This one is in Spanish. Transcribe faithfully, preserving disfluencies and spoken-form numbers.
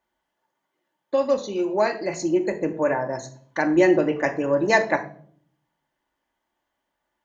Todo siguió igual las siguientes temporadas, cambiando de categoría cada